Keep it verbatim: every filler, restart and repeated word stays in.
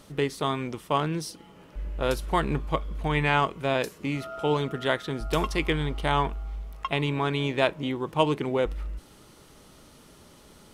based on the funds. Uh, it's important to po point out that these polling projections don't take into account any money that the Republican whip